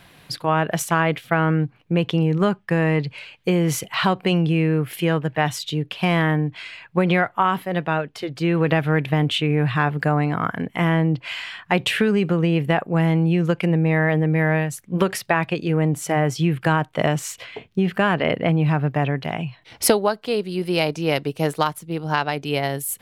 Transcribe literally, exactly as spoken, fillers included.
Squat, aside from making you look good, is helping you feel the best you can when you're off and about to do whatever adventure you have going on. And I truly believe that when you look in the mirror and the mirror looks back at you and says, you've got this, you've got it, and you have a better day. So what gave you the idea? Because lots of people have ideas